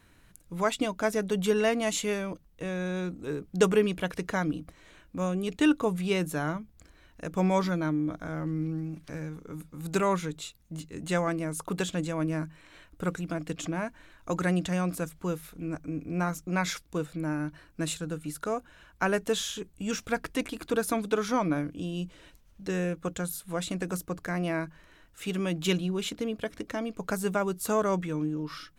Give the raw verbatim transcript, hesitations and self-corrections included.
właśnie okazja do dzielenia się y, y, dobrymi praktykami, bo nie tylko wiedza pomoże nam um, wdrożyć działania, skuteczne działania proklimatyczne, ograniczające wpływ na, na, nasz wpływ na, na środowisko, ale też już praktyki, które są wdrożone i y, podczas właśnie tego spotkania firmy dzieliły się tymi praktykami, pokazywały, co robią już